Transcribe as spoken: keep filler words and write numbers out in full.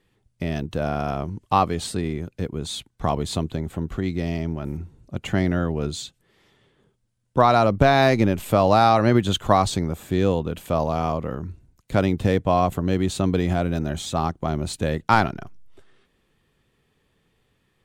And uh, obviously it was probably something from pregame when a trainer was brought out a bag and it fell out, or maybe just crossing the field it fell out, or cutting tape off, or maybe somebody had it in their sock by mistake. I don't know.